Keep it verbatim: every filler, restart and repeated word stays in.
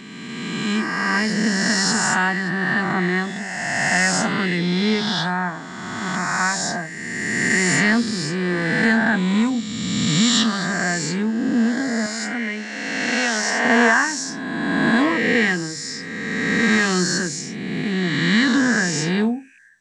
Aumento, pandemia, trezentos e oitenta mil vítimas no Brasil, também. Aliás, não apenas crianças